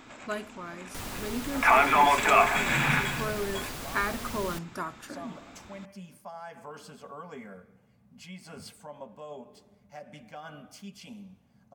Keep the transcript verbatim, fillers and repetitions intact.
Likewise, many time's almost up. Correlative ad colon doctrine. Some twenty-five verses earlier, Jesus from a boat had begun teaching